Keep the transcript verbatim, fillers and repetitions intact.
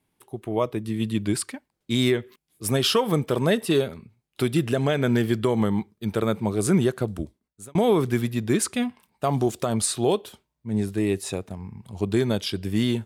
купувати ді ві ді-диски. І знайшов в інтернеті тоді для мене невідомий інтернет-магазин Якабу. Замовив ді ві ді-диски, там був тайм-слот, мені здається, там година чи дві